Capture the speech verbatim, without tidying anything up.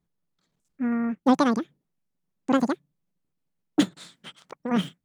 어, 열대 날개야? 노란색이야? 우와.